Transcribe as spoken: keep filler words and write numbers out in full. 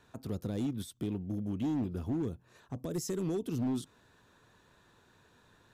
Atraídos pelo burburinho da rua, apareceram outros músicos.